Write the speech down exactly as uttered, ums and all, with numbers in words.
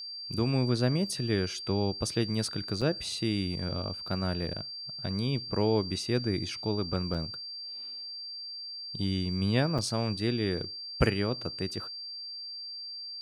Думаю, вы заметили, что последние несколько записей э, в канале, они про беседы из школы Бэн-Бэнг. И меня на самом деле прет от этих